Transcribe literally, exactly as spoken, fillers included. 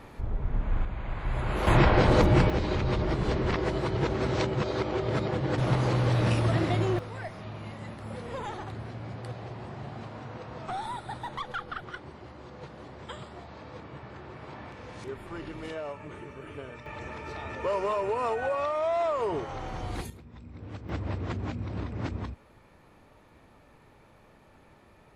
You're freaking me out, my friend. Whoa, whoa, whoa, whoa!